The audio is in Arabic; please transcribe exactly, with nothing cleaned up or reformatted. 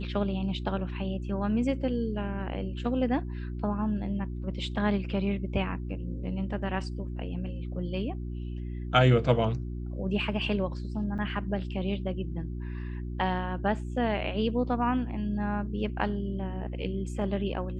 الشغل يعني أشتغله في حياتي. هو ميزة ال الشغل ده طبعًا إنك بتشتغل الcareer بتاعك ال اللي أنت درسته في أيام الكلية، أيوه طبعًا. ودي حاجة حلوة خصوصًا إن أنا حابة الcareer ده جدًا. آآ بس عيبه طبعًا إن بيبقى ال الsalary أو ال